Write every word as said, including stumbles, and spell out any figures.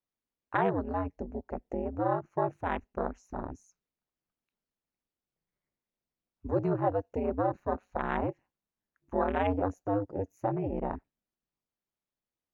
I would like to book a table for five persons. Would you have a table for five? Volna egy asztalunk öt személyre?